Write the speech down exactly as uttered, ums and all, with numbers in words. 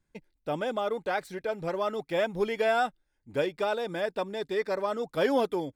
તમે મારું tax return ભરવાનું કેમ ભૂલી ગયા? ગઈકાલે મેં તમને તે કરવાનું કહ્યું હતું.